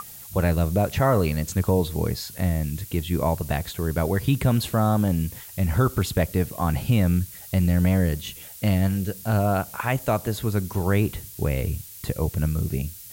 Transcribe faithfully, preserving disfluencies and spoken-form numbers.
what I love about Charlie, and it's Nicole's voice, and gives you all the backstory about where he comes from and, and her perspective on him and their marriage. And uh, I thought this was a great way to open a movie.